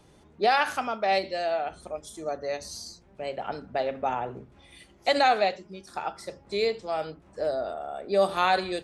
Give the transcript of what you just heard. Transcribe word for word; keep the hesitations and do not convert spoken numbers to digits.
Ja, ga maar bij de grondstewardess, bij, de, bij een balie. En daar werd het niet geaccepteerd, want uh, Johari